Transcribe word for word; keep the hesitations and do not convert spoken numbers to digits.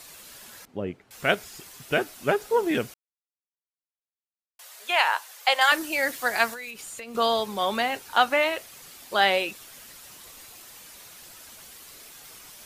Like, that's, that's, that's gonna be a... Yeah, and I'm here for every single moment of it. Like,